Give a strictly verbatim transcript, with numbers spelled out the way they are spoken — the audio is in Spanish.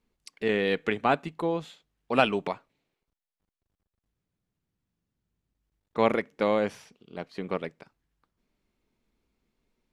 Eh, prismáticos o la lupa. Correcto, es la opción correcta.